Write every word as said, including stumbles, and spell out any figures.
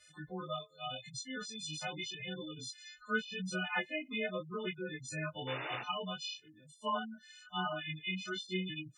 report about uh, conspiracies, just how we should handle it as Christians. And I think we have a really good example of, of how much fun uh, and interesting and